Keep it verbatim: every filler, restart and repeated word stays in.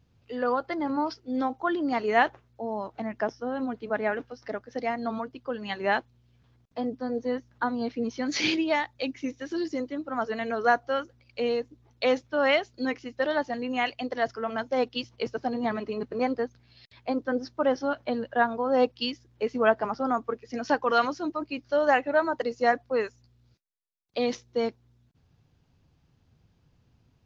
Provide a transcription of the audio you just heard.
Luego tenemos no colinealidad, o en el caso de multivariable, pues creo que sería no multicolinealidad. Entonces, a mi definición sería, existe suficiente información en los datos, es, esto es, no existe relación lineal entre las columnas de X, estas son linealmente independientes. Entonces, por eso el rango de X es igual a K más uno, porque si nos acordamos un poquito de álgebra matricial, pues, este,